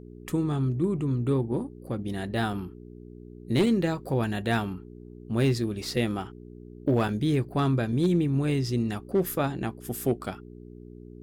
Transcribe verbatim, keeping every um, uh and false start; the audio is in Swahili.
tuma mdudu mdogo kwa binadamu. Nenda kwa wanadamu, mwezi ulisema, uambie kwamba mimi mwezi ninakufa na kufufuka.